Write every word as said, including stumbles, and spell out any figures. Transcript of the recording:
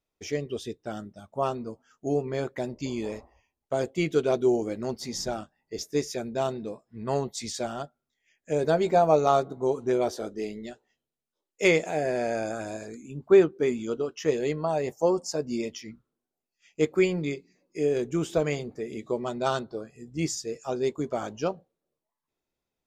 millenovecentosettanta, quando un mercantile, partito da dove non si sa e stesse andando non si sa, eh, navigava al largo della Sardegna e eh, in quel periodo c'era in mare forza dieci e quindi eh, giustamente il comandante disse all'equipaggio: